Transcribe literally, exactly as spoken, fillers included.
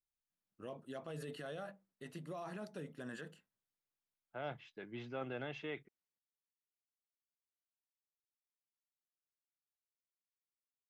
Rab- Yapay zekaya etik ve ahlak da yüklenecek. Ha işte vicdan denen şey